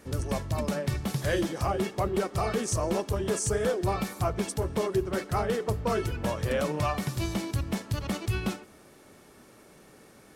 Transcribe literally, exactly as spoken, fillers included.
не злапали. Гей, гай, пам'ятай, сало то є сила, а від спорту відвикай, бо то є могила.